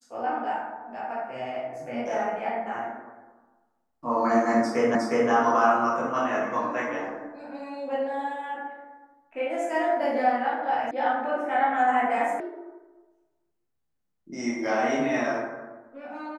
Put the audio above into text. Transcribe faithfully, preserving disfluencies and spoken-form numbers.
Sekolah nggak nggak pakai sepeda, diantar. Oh, main-main sepeda, sepeda sama bareng sama teman ya di komplek ya. Mm-mm, bener. Kayaknya sekarang udah jarang nggak. Ya ampun, sekarang malah ada sih. Ih, nggak ini ya. Mm-mm.